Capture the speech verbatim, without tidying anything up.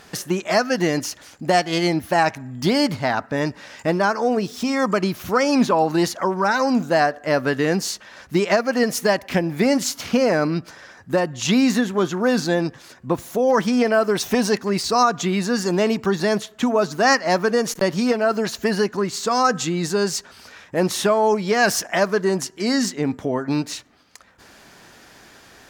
the evidence that it in fact did happen. And not only here, but he frames all this around that evidence, the evidence that convinced him that Jesus was risen before he and others physically saw Jesus. And then he presents to us that evidence that he and others physically saw Jesus. And so, yes, evidence is important.